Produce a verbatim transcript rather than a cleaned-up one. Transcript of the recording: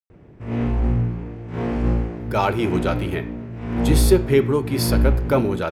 گاڑھی ہو جاتی ہیں، جس سے پھیپھڑوں کی سکت کم ہو جاتی ہے۔